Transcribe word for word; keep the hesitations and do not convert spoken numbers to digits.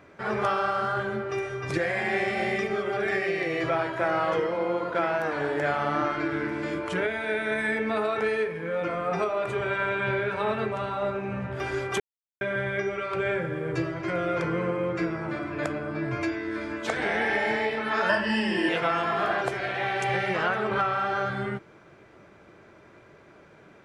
जय गुरुदेव करो कल्याण। जय महावीर जय हनुमान। जय गुरुदेव करो कल्याण। जय महावीर जय हनुमान।